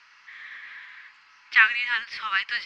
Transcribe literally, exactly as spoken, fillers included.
চাকরির হাল সবাই তো